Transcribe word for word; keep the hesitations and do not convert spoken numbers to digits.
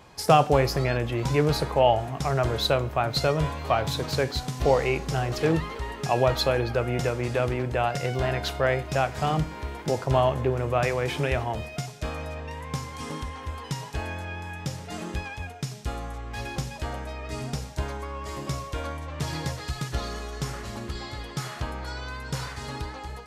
Stop wasting energy. Give us a call. Our number is seven five seven, five six six, four eight nine two. Our website is w w w dot atlantic spray dot com. We'll come out and do an evaluation of your home.